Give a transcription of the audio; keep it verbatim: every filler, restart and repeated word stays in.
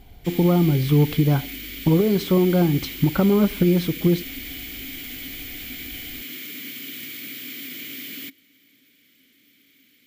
ku lw'amazuukira olw'ensonga nti Mukama waffe Yesu Kristo